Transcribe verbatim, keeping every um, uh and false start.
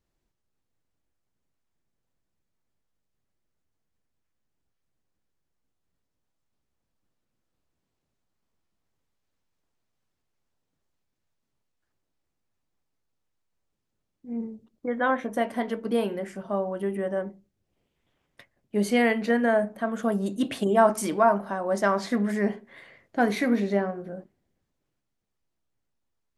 嗯，其实当时在看这部电影的时候，我就觉得有些人真的，他们说一一瓶要几万块，我想是不是，到底是不是这样子？